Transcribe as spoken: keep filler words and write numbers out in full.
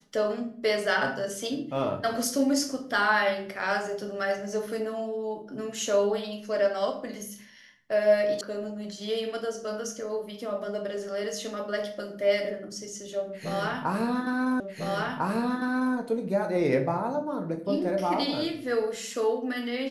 tão pesado assim. Ah, Não costumo escutar em casa e tudo mais, mas eu fui no, num show em Florianópolis, eh, e tocando no dia, e uma das bandas que eu ouvi, que é uma banda brasileira, se chama Black Pantera, não sei se você já ouviu falar. ah, Falar. ah, tô ligado. Ei, é bala, mano. Black Panther é bala, mano. Incrível o show, uma